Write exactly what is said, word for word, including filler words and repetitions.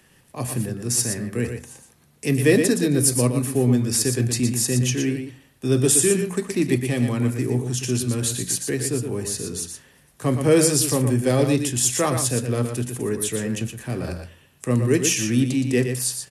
often in the same breath. Invented in its modern form in the seventeenth century, the bassoon quickly became one of the orchestra's most expressive voices. Composers from Vivaldi to Strauss have loved it for its range of color, from rich, reedy depths